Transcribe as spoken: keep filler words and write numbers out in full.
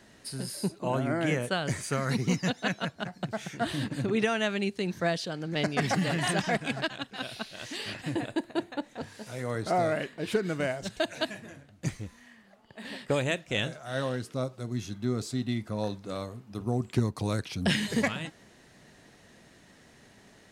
This is all you all right. get. Sorry. We don't have anything fresh on the menu today. Sorry. I always all thought, right. I shouldn't have asked. Go ahead, Ken. I, I always thought that we should do a C D called uh, The Roadkill Collection. Right.